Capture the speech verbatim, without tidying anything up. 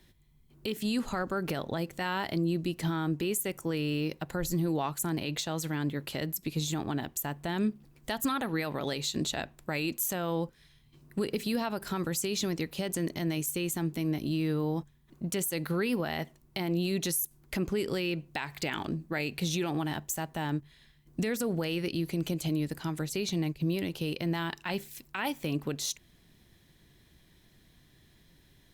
If you harbor guilt like that and you become basically a person who walks on eggshells around your kids because you don't want to upset them, that's not a real relationship, right? So if you have a conversation with your kids and, and they say something that you disagree with and you just completely back down, right? Because you don't want to upset them, there's a way that you can continue the conversation and communicate. And that I, f- I think would st-